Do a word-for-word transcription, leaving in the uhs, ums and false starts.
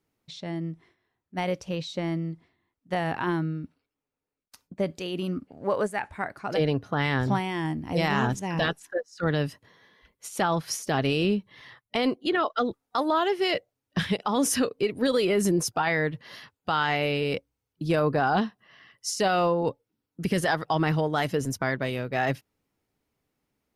meditation, the um, the dating. What was that part called? Dating like, plan. Plan. I yeah, love that. That's the sort of self-study, and you know, a, a lot of it also it really is inspired by yoga. So because ever, all my whole life is inspired by yoga. I've